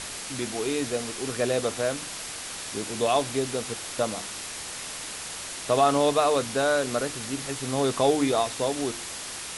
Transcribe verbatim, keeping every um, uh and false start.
بيبقوا ايه زي ما بتقول غلابه، فاهم؟ بيبقوا ضعاف جدا في المجتمع. طبعا هو بقى وداه المراكز دي بحيث ان هو يقوي اعصابه